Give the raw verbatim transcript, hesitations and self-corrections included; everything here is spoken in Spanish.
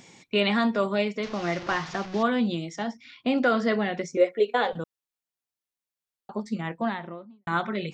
tienes antojo es de comer pastas boloñesas, entonces, bueno, te sigo explicando. Cocinar con arroz ni nada por el